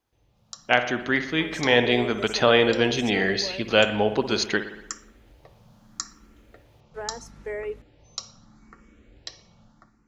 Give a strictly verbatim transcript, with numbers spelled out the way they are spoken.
After briefly commanding the Battalion of Engineers, he led Mobile District. Raspberry